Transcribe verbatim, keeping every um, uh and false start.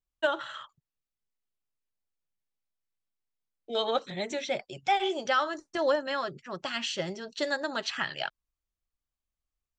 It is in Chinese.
我我反正就是，但是你知道吗？就我也没有这种大神，就真的那么产粮。